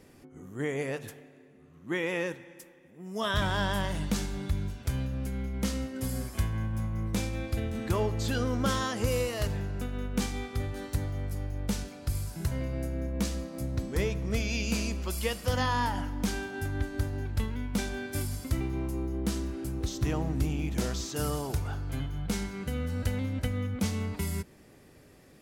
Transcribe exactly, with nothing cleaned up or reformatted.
Red, red wine. Go to my head. Make me forget that I still need her so.